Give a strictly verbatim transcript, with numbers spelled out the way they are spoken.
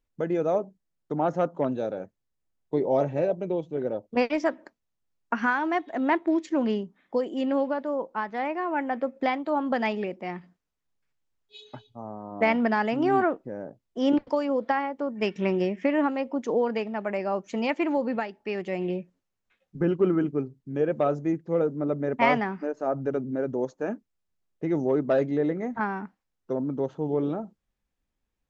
But ये बताओ तुम्हारे साथ कौन जा रहा है? कोई और है अपने दोस्त वगैरह? मेरे साथ, हाँ मैं मैं पूछ लूंगी, कोई इन होगा तो आ जाएगा, वरना तो प्लान तो हम बना ही लेते हैं। हाँ प्लान बना लेंगे और ठीक है। इन कोई होता है तो देख लेंगे, फिर हमें कुछ और देखना पड़ेगा ऑप्शन, या फिर वो भी बाइक पे हो जाएंगे। बिल्कुल बिल्कुल, मेरे पास भी थोड़ा मतलब मेरे है पास ना? मेरे साथ मेरे, मेरे दोस्त हैं, ठीक है, वो भी बाइक ले लेंगे। हाँ। तो अपने दोस्त को बोलना